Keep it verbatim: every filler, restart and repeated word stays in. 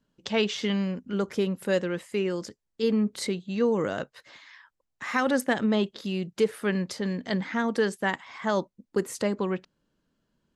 looking further afield into Europe, how does that make you different, and, and how does that help with stable returns?